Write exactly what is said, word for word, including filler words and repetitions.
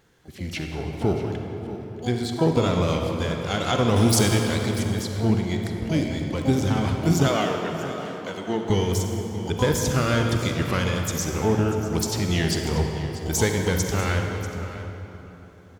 the future going forward. There's this quote that I love that I, I don't know who said it. I could be misquoting it completely, but this is how this is how I remember it. And the quote goes: "The best time to get your finances in order was ten years ago. The second best time